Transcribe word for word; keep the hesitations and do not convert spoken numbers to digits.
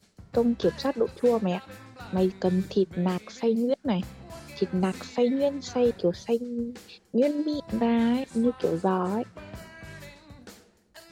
Tông kiểm soát độ chua mày ạ. Mày cần thịt nạc xay nhuyễn này. Thịt nạc xay nhuyễn, xay kiểu xay nhuyễn mịn ra ấy, như kiểu giò ấy.